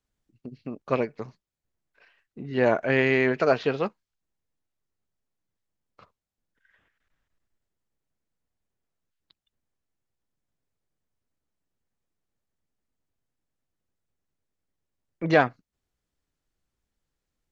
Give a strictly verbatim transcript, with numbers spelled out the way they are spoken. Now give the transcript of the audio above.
Correcto. Ya, eh, me toca, ¿cierto? Ya,